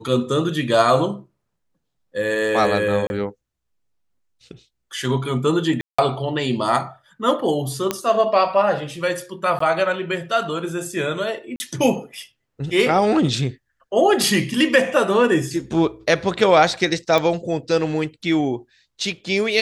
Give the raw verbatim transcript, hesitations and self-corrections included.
cantando de galo, Fala não, viu? chegou cantando de galo com o Neymar. Não, pô, o Santos tava papá, a gente vai disputar vaga na Libertadores esse ano. É, e tipo, que? Aonde? Onde? Que Libertadores? Tipo, é porque eu acho que eles estavam contando muito que o Tiquinho ia